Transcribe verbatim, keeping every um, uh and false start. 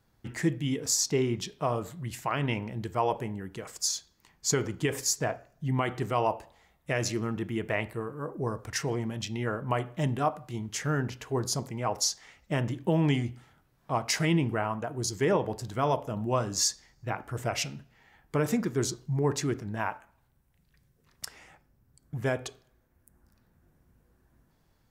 It could be a stage of refining and developing your gifts. So the gifts that you might develop as you learn to be a banker or, or a petroleum engineer might end up being turned towards something else. And the only uh, training ground that was available to develop them was that profession. But I think that there's more to it than that. That